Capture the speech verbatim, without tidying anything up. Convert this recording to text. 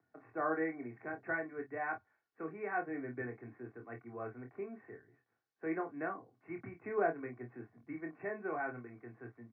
of starting, and he's kind of trying to adapt. So he hasn't even been a consistent like he was in the King Series. So you don't know. G P two hasn't been consistent. DiVincenzo hasn't been consistent.